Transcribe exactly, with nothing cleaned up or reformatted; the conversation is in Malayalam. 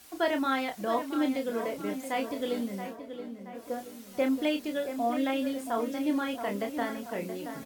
പരമായ ഡോക്യുമെന്റുകളുടെ വെബ്സൈറ്റുകളിൽ നിന്ന് നിങ്ങൾക്ക് ടെംപ്ലേറ്റുകൾ ഓൺലൈനിൽ സൗജന്യമായി കണ്ടെത്താനും കഴിഞ്ഞേക്കും.